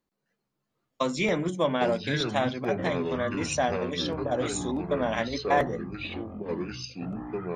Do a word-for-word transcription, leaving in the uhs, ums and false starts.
بازی امروز با مراکش تقریبا تعیین کننده سرنوشتمون برای صعود به مرحله بعده.